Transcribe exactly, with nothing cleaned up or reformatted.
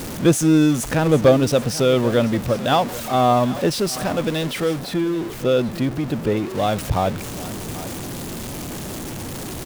This is kind of a bonus episode we're going to be putting out. Um, it's just kind of an intro to the Doopy Debate live podcast.